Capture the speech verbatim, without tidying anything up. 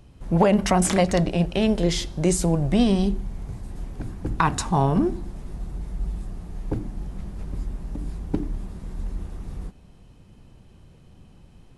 When translated in English, this would be at home,